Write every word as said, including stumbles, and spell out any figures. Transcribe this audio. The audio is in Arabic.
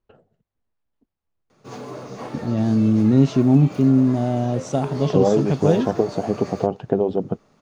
يعني ماشي، ممكن آه، الساعة حداشر الصبح كويس، ماشي كويس. هكون صحيت وفطرت كده وظبطت